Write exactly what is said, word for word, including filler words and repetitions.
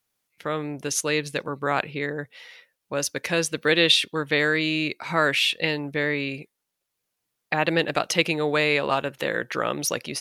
from the slaves that were brought here was because the British were very harsh and very adamant about taking away a lot of their drums, like you